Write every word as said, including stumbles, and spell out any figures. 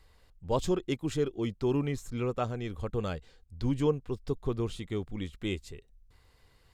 বছর একুশের ওই তরুণীর শ্লীলতাহানির ঘটনায় দুজন প্রত্যক্ষদর্শীকেও পুলিশ পেয়েছে